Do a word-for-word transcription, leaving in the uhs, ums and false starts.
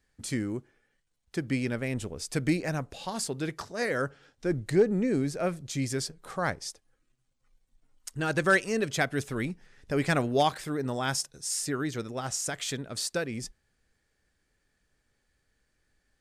to to be an evangelist, to be an apostle, to declare the good news of Jesus Christ. Now, at the very end of chapter three, that we kind of walk through in the last series or the last section of studies,